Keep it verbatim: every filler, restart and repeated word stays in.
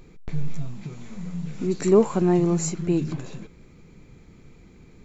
ведь леха на велосипеде